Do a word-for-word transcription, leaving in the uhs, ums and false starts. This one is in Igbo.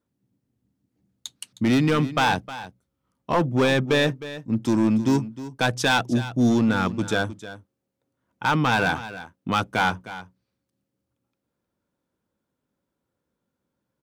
Millennium Park ọ bụ ebe ntụrụndụ kacha ukwuu na Abuja. A maara maka